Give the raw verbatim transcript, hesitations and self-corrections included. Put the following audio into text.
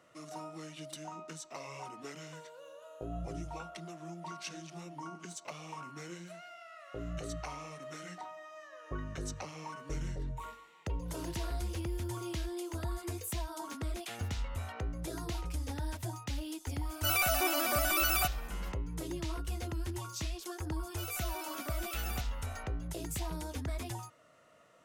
The way you do is automatic. When you walk in the room, you change my mood. It's automatic. It's automatic. It's automatic. Oh, darling, you are the only one. It's automatic. No one can love the way you do. When you walk in the room, you change my mood. It's automatic. It's automatic.